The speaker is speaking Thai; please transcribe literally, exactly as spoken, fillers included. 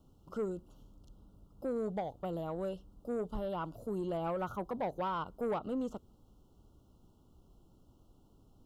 คือกูบอกไปแล้วเว้ยกูพยายามคุยแล้วแล้วเขาก็บอกว่ากูอะไม่มี